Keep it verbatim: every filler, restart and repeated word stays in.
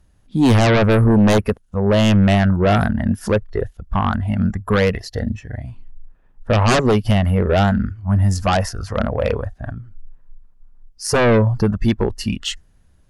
He, however, who maketh the lame man run, inflicteth upon him the greatest injury. For hardly can he run when his vices run away with him. So did the people teach